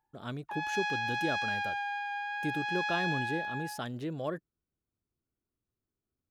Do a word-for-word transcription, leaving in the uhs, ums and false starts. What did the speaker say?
आमी खुबश्यो पद्दती आपणायतात. तितूंतल्यो कांय म्हणजे आमी सांजे मोर्त